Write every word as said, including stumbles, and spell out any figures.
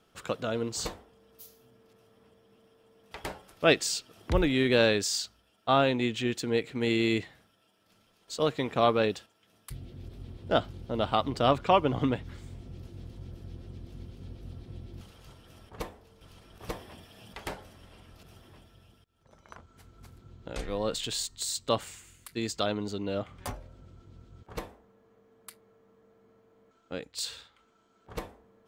I've got diamonds. Right, one of you guys, I need you to make me silicon carbide. Yeah, and I happen to have carbon on me. There we go, let's just stuff these diamonds in there. Right.